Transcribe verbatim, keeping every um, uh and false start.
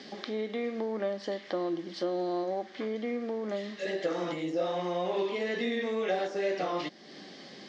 Au pied du moulin, c'est en disant, au pied du moulin, c'est en disant, au pied du moulin, c'est en disant.